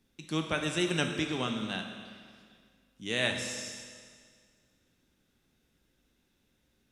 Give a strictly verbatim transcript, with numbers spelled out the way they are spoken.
Good, but there's even a bigger one than that. Yes.